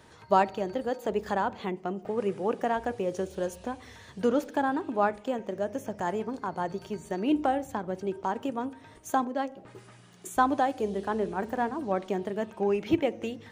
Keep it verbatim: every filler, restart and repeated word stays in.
Ward के अंतर्गत सभी खराब हैंडपंप को रिबोर कराकर पेयजल सुरक्षा दुरुस्त कराना। वार्ड के अंतर्गत सरकारी एवं आबादी की जमीन पर सार्वजनिक पार्क एवं सामुदायिक सामुदायिक केंद्र का निर्माण कराना। वार्ड के अंतर्गत कोई भी व्यक्ति